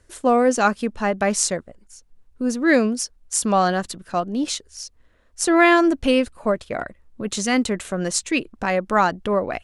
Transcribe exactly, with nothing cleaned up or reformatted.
The floor is occupied by servants, whose rooms, small enough to be called niches, surround the paved courtyard, which is entered from the street by a broad doorway.